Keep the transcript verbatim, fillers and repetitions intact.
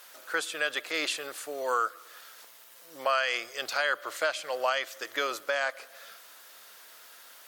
Christian education for my entire professional life that goes back